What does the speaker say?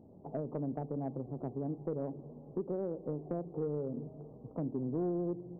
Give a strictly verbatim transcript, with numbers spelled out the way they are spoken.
he comentat en altres ocasions, però sí que és cert que els continguts,